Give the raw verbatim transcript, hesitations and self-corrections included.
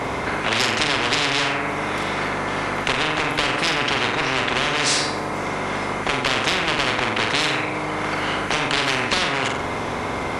Argentina, Bolivia, poder compartir nuestros recursos naturales, compartirnos para competir, complementarnos.